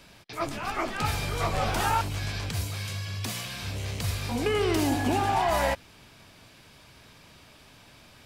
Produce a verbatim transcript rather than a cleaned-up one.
New